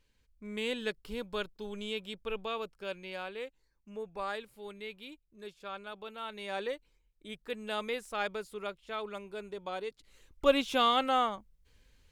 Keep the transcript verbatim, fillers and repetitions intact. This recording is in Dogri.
में लक्खें बरतूनियें गी प्रभावत करने आह्‌ले मोबाइल फोनें गी नसाना बनाने आह्‌ले इक नमें साइबर सुरक्षा लुआंघन दे बारे च परेशान आं।